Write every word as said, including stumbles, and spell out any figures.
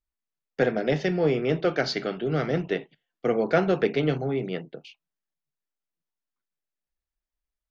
Permanece en movimiento casi continuamente, provocando pequeños movimientos.